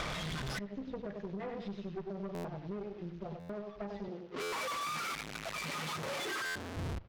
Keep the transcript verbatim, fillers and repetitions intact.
À titre personnel, je suis déterminé à Dieu une personne passionnée.